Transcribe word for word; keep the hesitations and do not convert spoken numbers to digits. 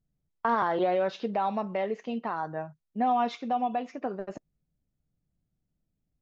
Ah, e aí eu acho que dá uma bela esquentada. Não, acho que dá uma bela esquentada.